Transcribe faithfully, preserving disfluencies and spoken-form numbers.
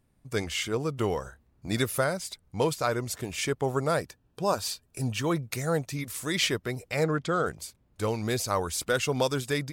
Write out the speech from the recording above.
Something she'll adore. Need it fast? Most items can ship overnight. Plus, enjoy guaranteed free shipping and returns. Don't miss our special Mother's Day deal.